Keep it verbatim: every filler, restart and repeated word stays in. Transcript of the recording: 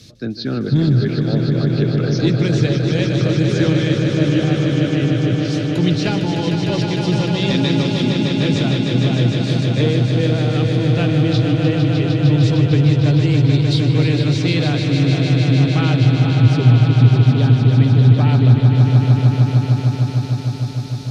Attenzione perché mm. invece molto anche il presente. Il presente, la tradizione italiana ovviamente. Cominciamo un po' scherzosamente, esatto, esatto. E per affrontare invece i temi che non sono per niente allegri sul Corriere della Sera, una pagina, insomma, tutti i quotidiani ovviamente ne parlano.